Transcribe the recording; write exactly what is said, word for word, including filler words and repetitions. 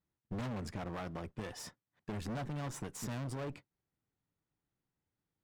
No one's got a ride like this. There's nothing else that sounds like